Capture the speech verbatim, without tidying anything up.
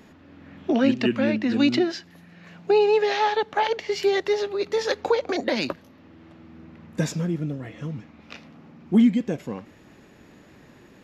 Late to practice. We just, we ain't even had a practice yet. This is this is equipment day. That's not even the right helmet. Where you get that from?